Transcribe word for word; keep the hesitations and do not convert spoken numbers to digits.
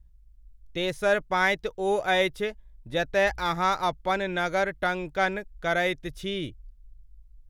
तेसर पाँति ओ अछि जतय अहाँ अपन नगर टङ्कण करैत छी।